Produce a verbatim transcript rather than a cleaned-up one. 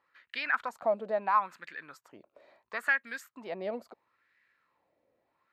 gehen auf das Konto der Nahrungsmittelindustrie. Deshalb müssten die Ernährungs